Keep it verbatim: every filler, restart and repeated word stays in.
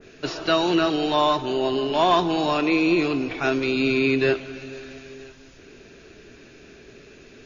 استغنى الله والله غني حميد.